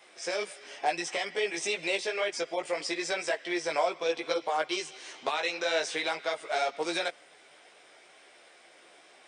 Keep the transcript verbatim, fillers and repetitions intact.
And this campaign received nationwide support from citizens, activists and all political parties, barring the Sri Lanka uh, Podujana